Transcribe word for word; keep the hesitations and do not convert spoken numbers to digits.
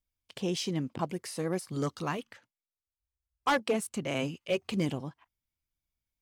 education and public service look like? Our guest today, Ed Knittel,